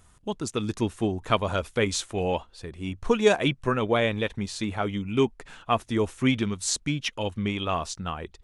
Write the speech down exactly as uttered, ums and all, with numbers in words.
"What does the little fool cover her face for?" said he. "Pull your apron away and let me see how you look after your freedom of speech of me last night."